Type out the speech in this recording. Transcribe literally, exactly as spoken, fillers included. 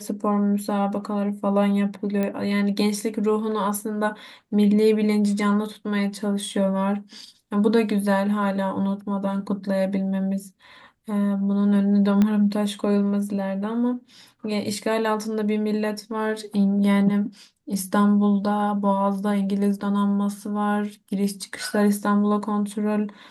spor müsabakaları falan yapılıyor. Yani gençlik ruhunu aslında milli bilinci canlı tutmaya çalışıyorlar. Ya bu da güzel hala unutmadan kutlayabilmemiz. Ee, bunun önüne de umarım taş koyulmaz ileride ama ya, işgal altında bir millet var. İn- Yani İstanbul'da, Boğaz'da İngiliz donanması var. Giriş çıkışlar İstanbul'a kontrol